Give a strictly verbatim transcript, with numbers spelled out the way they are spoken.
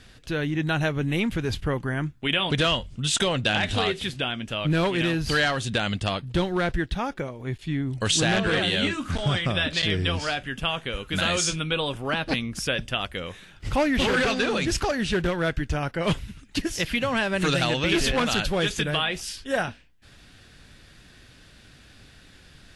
Uh, you did not have a name for this program. We don't. We don't. We're just going Diamond Actually, Talk. Actually, it's just Diamond Talk. No, it know? is. Three hours of Diamond Talk. Don't Wrap Your Taco if you Or Sad remember. Radio. You coined oh, that name, geez. Don't Wrap Your Taco, because nice. I was in the middle of wrapping said taco. Call your what show. What are y'all doing? Just call your show Don't Wrap Your Taco. Just, if you don't have anything for the hell of it, just once or twice Just today. Advice. Yeah.